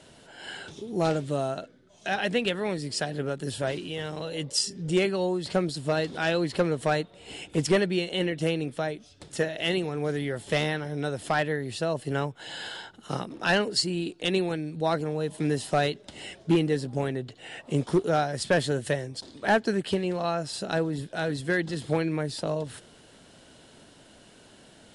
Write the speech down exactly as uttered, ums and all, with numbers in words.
A lot of, uh, I think everyone's excited about this fight. You know, it's Diego always comes to fight. I always come to fight. It's going to be an entertaining fight to anyone, whether you're a fan or another fighter yourself, you know. Um, I don't see anyone walking away from this fight being disappointed, inclu- uh, especially the fans. After the Kinney loss, I was I was very disappointed in myself.